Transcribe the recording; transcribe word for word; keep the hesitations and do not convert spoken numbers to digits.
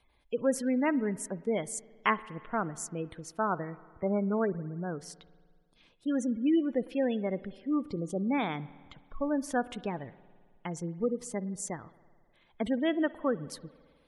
It was a remembrance of this, after the promise made to his father, that annoyed him the most. He was imbued with a feeling that it behooved him as a man to pull himself together, as he would have said himself, and to live in accordance with